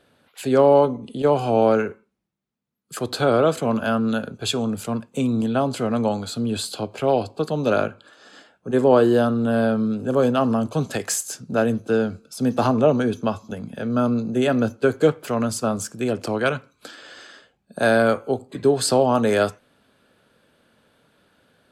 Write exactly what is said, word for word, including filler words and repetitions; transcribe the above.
För jag, jag har fått höra från en person från England tror jag någon gång som just har pratat om det där. Och det var i en, det var i en annan kontext där inte, som inte handlar om utmattning. Men det ämnet dök upp från en svensk deltagare. Och då sa han det att